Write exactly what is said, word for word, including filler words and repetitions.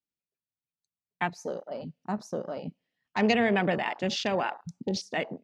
Absolutely. Absolutely. I'm going to remember that. Just show up. Just